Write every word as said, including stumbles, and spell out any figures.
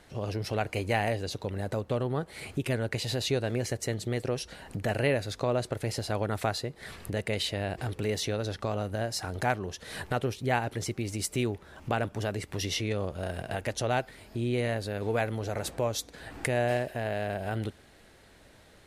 és un solar que ja és de la comunitat autònoma i que en aquesta cessió de mil set-cents metres darrere l'escola és per fer la segona fase d'aquesta ampliació de l'escola de Sant Carlos. Nosaltres ja a principis d'estiu vàrem posar a disposició eh, aquest solar i el govern ens ha respost que eh, hem